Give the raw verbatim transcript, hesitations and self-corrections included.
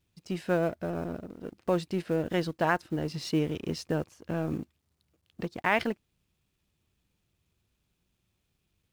positieve, uh, het positieve resultaat van deze serie is dat, um, dat je eigenlijk